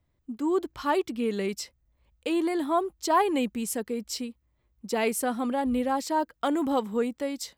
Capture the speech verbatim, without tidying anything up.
दूध फाटि गेल अछि, एहिलेल हम चाय नहि पी सकैत छी जाहिसँ हमरा निराशाक अनुभव होइत अछि।